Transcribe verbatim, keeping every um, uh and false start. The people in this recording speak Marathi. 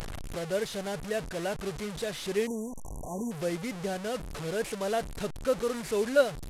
प्रदर्शनातल्या कलाकृतींच्या श्रेणी आणि वैविध्यानं खरंच मला थक्क करून सोडलं.